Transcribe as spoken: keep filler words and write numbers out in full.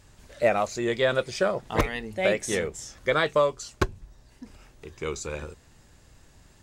And I'll see you again at the show. All righty. Thank you. Good night, folks. It goes ahead.